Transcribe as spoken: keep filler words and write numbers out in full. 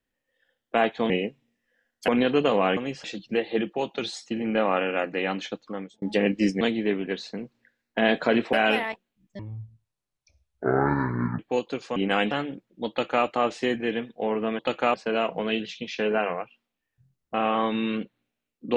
Belki onu Konya'da da var. Aynı şekilde Harry Potter stilinde var herhalde. Yanlış hatırlamıyorsun. Gene Disney'e gidebilirsin. Ee, Çok Kaliforniya merak ettim. Harry Potter falan. Yine aynen mutlaka tavsiye ederim. Orada mutlaka mesela ona ilişkin şeyler var. Um,